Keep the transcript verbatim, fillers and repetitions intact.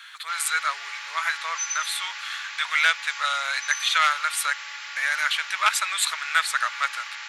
تطوير الذات او ان الواحد يطور من نفسه، دي كلها بتبقى انك تشتغل على نفسك يعني عشان تبقى احسن نسخة من نفسك عامة.